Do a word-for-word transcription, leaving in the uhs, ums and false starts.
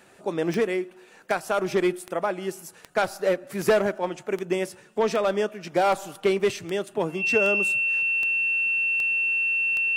com menos direito, caçaram os direitos trabalhistas, fizeram reforma de previdência, congelamento de gastos, que é investimentos por vinte anos.